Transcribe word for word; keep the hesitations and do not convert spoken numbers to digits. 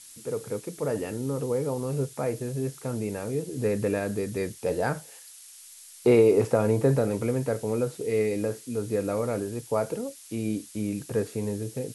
pero creo que por allá en Noruega, uno de esos países escandinavios, de, de, la, de, de, de allá, eh, estaban intentando implementar como los, eh, los, los días laborales de cuatro y, y tres fines de, se-